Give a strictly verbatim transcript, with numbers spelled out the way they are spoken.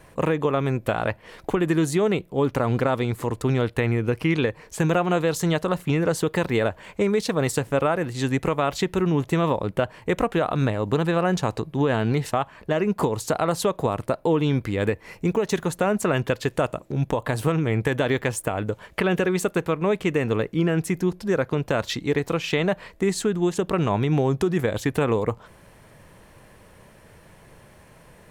regolamentare. Quelle delusioni, oltre a un grave infortunio al tendine d'Achille, sembravano aver segnato la fine della sua carriera, e invece Vanessa Ferrari ha deciso di provarci per un'ultima volta, e proprio a Melbourne aveva lanciato due anni fa la rincorsa alla sua quarta Olimpiade. In quella circostanza l'ha intercettata un po' casualmente Dario Castaldo, che l'ha intervistata per noi chiedendole innanzitutto di raccontarci in retroscena dei suoi due soprannomi molto diversi tra loro.